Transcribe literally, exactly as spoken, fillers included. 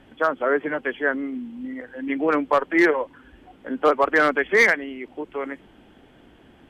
chance. A veces no te llegan ni, ninguno en un partido, en todo el partido no te llegan y justo en